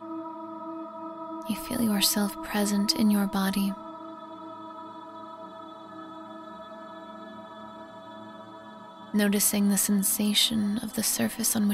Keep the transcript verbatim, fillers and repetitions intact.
You feel yourself present in your body. Noticing the sensation of the surface on which